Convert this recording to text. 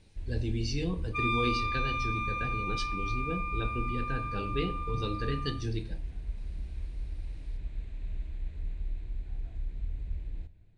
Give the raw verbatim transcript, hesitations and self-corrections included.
La divisió atribueix a cada adjudicatari en exclusiva la propietat del bé o del dret adjudicat.